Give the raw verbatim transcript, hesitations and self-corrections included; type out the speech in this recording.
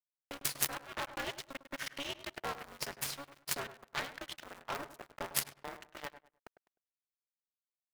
Organisation zu einem eigenen Aufwand ausgebaut werden.